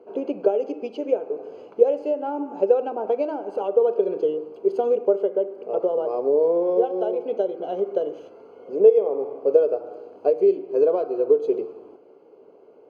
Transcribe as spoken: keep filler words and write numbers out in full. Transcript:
तो ये गाड़ी के पीछे भी ऑटो यार, इसे नाम हैदराबाद नाम हटा के ना इसे ऑटोबाद कर देना चाहिए। It's sound very perfect right, ऑटोबाद। यार तारीफ नहीं तारीफ, आई हिट तारीफ। जिंदगी मामू होता रहता। I feel Hyderabad is a good city.